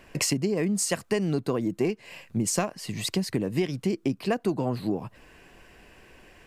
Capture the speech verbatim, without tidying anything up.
accéder à une certaine notoriété. Mais ça, c'est jusqu'à ce que la vérité éclate au grand jour.